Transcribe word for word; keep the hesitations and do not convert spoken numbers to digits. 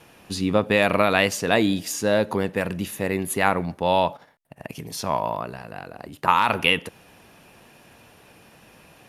per la S e la X, come per differenziare un po', ehm, che ne so, la la la il target.